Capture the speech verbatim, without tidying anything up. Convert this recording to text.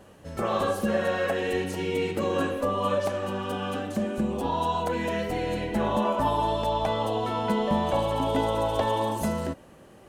Prosperity, good fortune to all within your homes.